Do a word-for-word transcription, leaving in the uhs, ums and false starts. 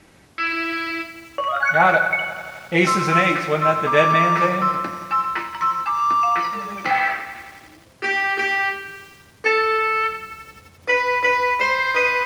Got it. Aces and eights, wasn't that the dead man's aim?